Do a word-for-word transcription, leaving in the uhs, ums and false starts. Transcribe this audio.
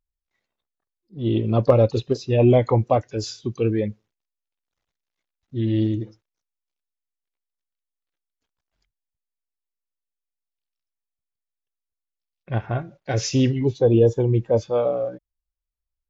y un aparato especial la compactas súper bien. Y ajá, así me gustaría hacer mi casa